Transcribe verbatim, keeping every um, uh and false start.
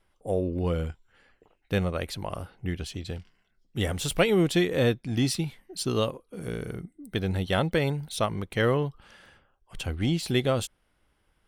Og øh, den er der ikke så meget nyt at sige til. Jamen, så springer vi jo til, at Lizzie sidder øh, ved den her jernbane sammen med Carol, og Tyrese ligger og